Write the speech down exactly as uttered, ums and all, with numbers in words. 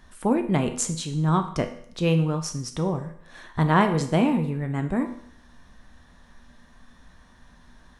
fortnight since you knocked at Jane Wilson's door, and I was there, you remember?"